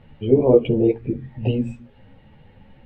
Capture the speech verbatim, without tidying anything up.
you have to make the, these